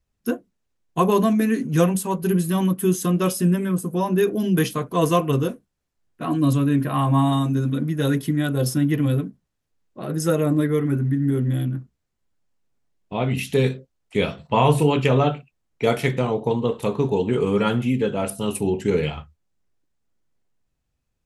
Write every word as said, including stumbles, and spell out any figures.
Abi adam beni yarım saattir biz ne anlatıyoruz sen ders dinlemiyor musun falan diye on beş dakika azarladı. Ben ondan sonra dedim ki aman dedim bir daha da kimya dersine girmedim. Abi zararında görmedim bilmiyorum yani. Abi işte ya bazı hocalar gerçekten o konuda takık oluyor. Öğrenciyi de dersinden soğutuyor ya.